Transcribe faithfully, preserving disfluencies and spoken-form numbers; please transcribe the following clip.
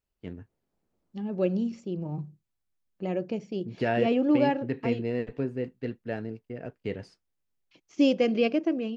¿Quién más? Ah, buenísimo. Claro que sí. Ya Y hay un depen- lugar, hay, depende después del del plan el que adquieras. sí, tendría que también